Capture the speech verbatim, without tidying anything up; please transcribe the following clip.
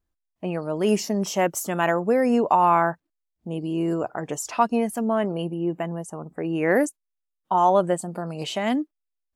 and your relationships, no matter where you are. Maybe you are just talking to someone. Maybe you've been with someone for years. All of this information